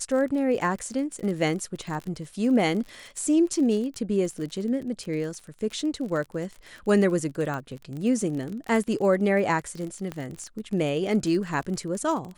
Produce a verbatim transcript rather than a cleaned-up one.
Extraordinary accidents and events which happen to few men seem to me to be as legitimate materials for fiction to work with when there was a good object in using them, as the ordinary accidents and events which may and do happen to us all.